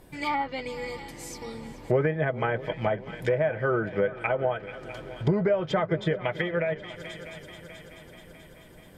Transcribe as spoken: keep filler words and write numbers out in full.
Didn't have any with this one. Well, they didn't have my, my, they had hers, but I want Bluebell chocolate chip, my favorite ice.